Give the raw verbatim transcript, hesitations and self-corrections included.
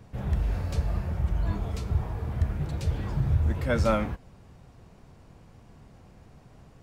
Because I'm